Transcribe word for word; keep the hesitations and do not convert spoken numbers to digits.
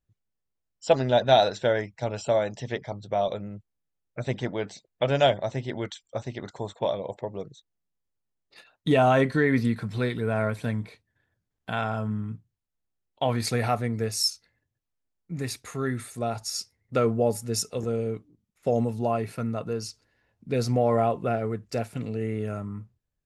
something like that that's very kind of scientific comes about, and I think it would, I don't know, I think it would, I think it would cause quite a lot of problems. Yeah, I agree with you completely there. I think um obviously having this this proof that there was this other form of life and that there's there's more out there would definitely um